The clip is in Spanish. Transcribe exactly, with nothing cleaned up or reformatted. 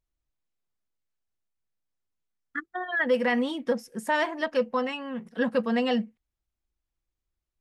Ah, de granitos. ¿Sabes lo que ponen, los que ponen el